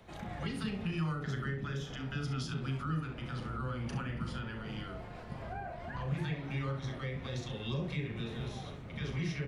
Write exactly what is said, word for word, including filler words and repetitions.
We think New York is a great place to do business, and we prove it because we're growing twenty percent every year. Uh, we think New York is a great place to locate a business because we ship